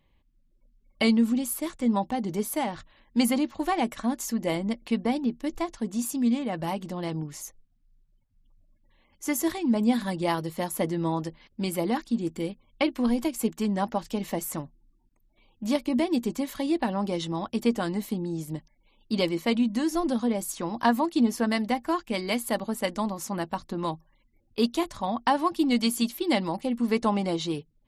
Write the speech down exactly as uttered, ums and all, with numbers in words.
Elle ne voulait certainement pas de dessert, mais elle éprouva la crainte soudaine que Ben ait peut-être dissimulé la bague dans la mousse. Ce serait une manière ringarde de faire sa demande, mais à l'heure qu'il était, elle pourrait accepter n'importe quelle façon. Dire que Ben était effrayé par l'engagement était un euphémisme. Il avait fallu deux ans de relation avant qu'il ne soit même d'accord qu'elle laisse sa brosse à dents dans son appartement, et quatre ans avant qu'il ne décide finalement qu'elle pouvait emménager.